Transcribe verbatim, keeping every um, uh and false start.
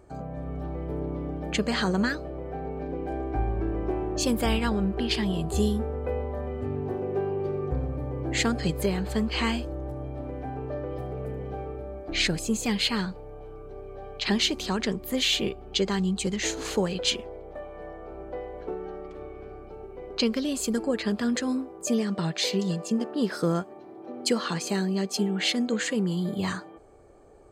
准备好了吗？现在让我们闭上眼睛，双腿自然分开，手心向上，尝试调整姿势，直到您觉得舒服为止。整个练习的过程当中，尽量保持眼睛的闭合，就好像要进入深度睡眠一样。